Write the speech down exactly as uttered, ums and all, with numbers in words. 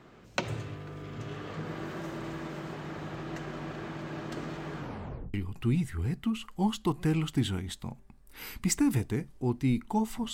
του ίδιου έτους ως το τέλος της ζωής του. Πιστεύετε ότι η Κόφος